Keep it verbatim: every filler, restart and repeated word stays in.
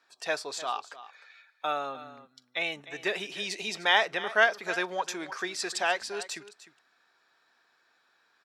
Tesla stock. Um, and the de- he, he's he's mad at Democrats because they want to increase his taxes to